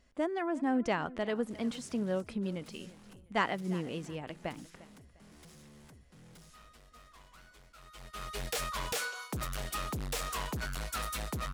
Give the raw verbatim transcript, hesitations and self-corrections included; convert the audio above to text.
Then there was no doubt that it was an interesting little community, that of the New Asiatic Bank.